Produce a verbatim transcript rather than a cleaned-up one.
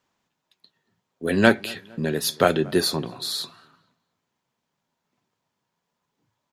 Wenlock ne laisse pas de descendance.